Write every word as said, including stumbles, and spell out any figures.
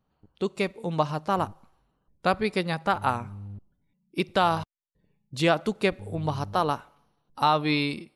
tukep umbah hatala. Tapi kenyataan ita jia tukep umbah hatala awi